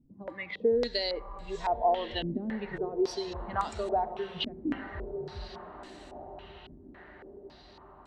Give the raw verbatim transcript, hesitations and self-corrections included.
help make sure that you have all of them done, because obviously you cannot go back through and check these.